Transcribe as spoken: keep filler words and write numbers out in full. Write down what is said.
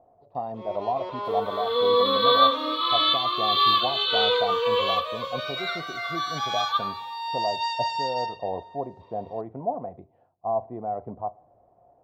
time that a lot of people on the left or even in the middle have sat down to watch Gareth interacting, and so this is his introduction to like a third or forty percent or even more maybe of the American population.